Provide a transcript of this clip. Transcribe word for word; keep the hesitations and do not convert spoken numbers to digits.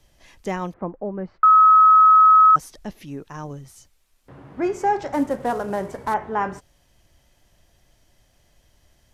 down from almost just a few hours. Research and development at Labs